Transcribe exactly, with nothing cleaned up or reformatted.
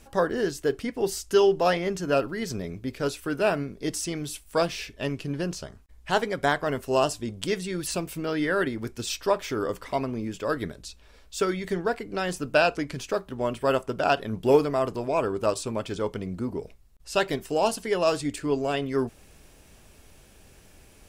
part is that people still buy into that reasoning because for them it seems fresh and convincing. Having a background in philosophy gives you some familiarity with the structure of commonly used arguments, so you can recognize the badly constructed ones right off the bat and blow them out of the water without so much as opening Google. Second, philosophy allows you to align your